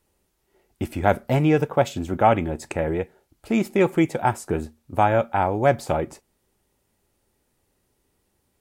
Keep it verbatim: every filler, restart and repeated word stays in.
If you have any other questions regarding urticaria, please feel free to ask us via our website.